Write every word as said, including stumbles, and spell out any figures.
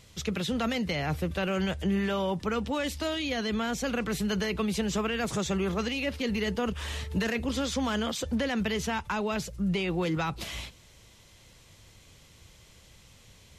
pues que presuntamente aceptaron lo propuesto, y además el representante de Comisiones Obreras, José Luis Rodríguez, y el director de Recursos Humanos de la empresa Aguas de Huelva.